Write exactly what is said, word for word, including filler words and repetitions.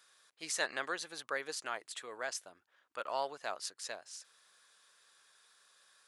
He sent numbers of his bravest knights to arrest them, but all without success.